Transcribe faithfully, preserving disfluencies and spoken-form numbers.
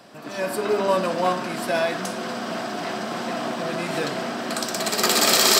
Yeah, it's a little on the wonky side. We need to